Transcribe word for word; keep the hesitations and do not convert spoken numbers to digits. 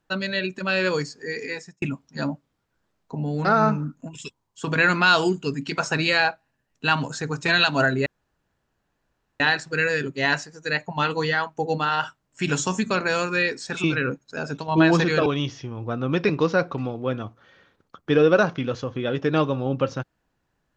también el tema de The Voice, eh, ese estilo, digamos, como Ah, un, un su- superhéroe más adulto, de qué pasaría, la, mo- se cuestiona la moralidad del superhéroe, de lo que hace, etcétera, es como algo ya un poco más filosófico alrededor de ser sí. superhéroe, o sea, se toma más en Uh, eso serio está el... buenísimo. Cuando meten cosas como, bueno, pero de verdad filosófica, ¿viste? No como un personaje.